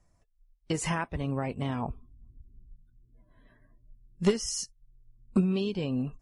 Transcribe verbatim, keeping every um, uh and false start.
is happening right now. This meeting